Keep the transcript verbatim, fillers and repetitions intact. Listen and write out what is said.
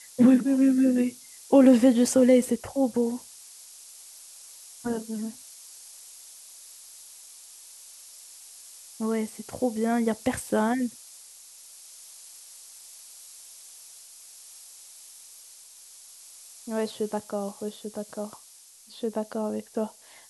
Oui, oui, oui, oui, oui. Au lever du soleil, c'est trop beau. Ouais, ouais, ouais. Ouais, c'est trop bien, il n'y a personne. Ouais, je suis d'accord, ouais, je suis d'accord. Je suis d'accord avec toi.